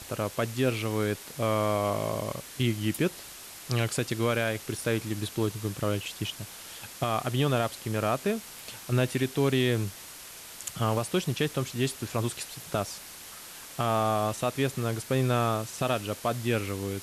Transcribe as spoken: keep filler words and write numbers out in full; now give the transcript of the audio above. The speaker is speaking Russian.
поддерживает э, Египет. Кстати говоря, их представители беспилотниками управляют частично. Объединенные Арабские Эмираты. На территории э, восточной части, в том числе, действует французский спецназ. Соответственно, господина Сараджа поддерживают